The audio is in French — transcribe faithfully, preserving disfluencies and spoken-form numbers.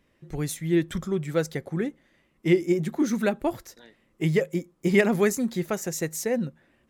pour essuyer toute l'eau du vase qui a coulé. Et, et du coup, j'ouvre la porte ouais. et il y, y a la voisine qui est face à cette scène.